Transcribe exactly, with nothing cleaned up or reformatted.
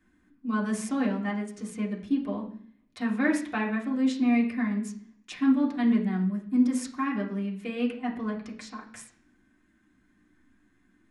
while the soil, that is to say the people, traversed by revolutionary currents, trembled under them with indescribably vague epileptic shocks.